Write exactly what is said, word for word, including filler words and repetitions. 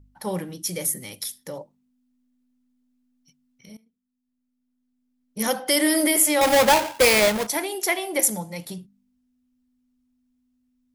通る道ですね、きっと。えやってるんですよ。もうだって、もうチャリンチャリンですもんね、きっ